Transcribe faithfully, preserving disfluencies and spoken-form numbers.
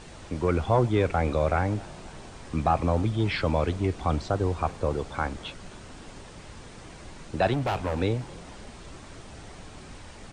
گلهای رنگارنگ، برنامه شماره پانصد و هفتاد و پنج. در این برنامه